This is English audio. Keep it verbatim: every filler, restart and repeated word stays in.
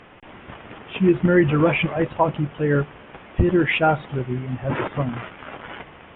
She is married to Russian ice hockey player Petr Schastlivy and has a son.